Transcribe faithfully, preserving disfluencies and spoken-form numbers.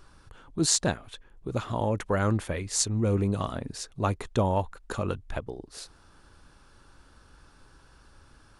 was stout, with a hard brown face and rolling eyes, like dark-coloured pebbles.